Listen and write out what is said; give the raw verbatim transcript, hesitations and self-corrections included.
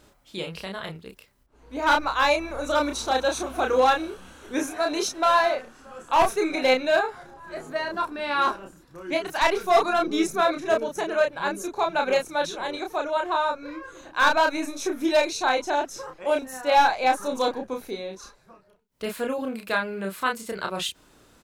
Hier ein kleiner Einblick. Wir haben einen unserer Mitstreiter schon verloren. Wir sind noch nicht mal auf dem Gelände. Es werden noch mehr. Wir hätten es eigentlich vorgenommen, diesmal mit hundert Prozent der Leuten anzukommen, da wir letztes Mal schon einige verloren haben. Aber wir sind schon wieder gescheitert und der erste unserer Gruppe fehlt. Der verloren gegangene fand sich dann aber